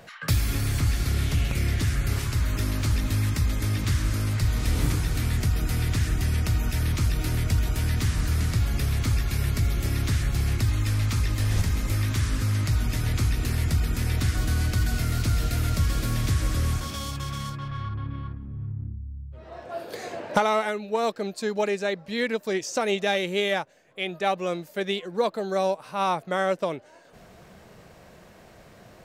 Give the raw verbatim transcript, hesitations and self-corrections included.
Hello and welcome to what is a beautifully sunny day here in Dublin for the Rock and Roll Half Marathon.